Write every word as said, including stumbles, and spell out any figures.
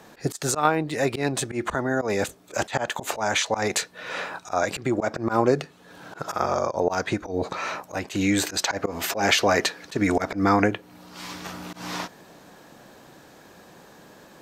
It's designed, again, to be primarily a, a tactical flashlight. Uh, it can be weapon mounted. Uh, a lot of people like to use this type of a flashlight to be weapon mounted.